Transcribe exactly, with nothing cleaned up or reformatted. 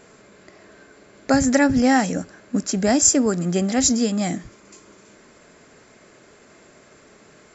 поздравляю, у тебя сегодня день рождения.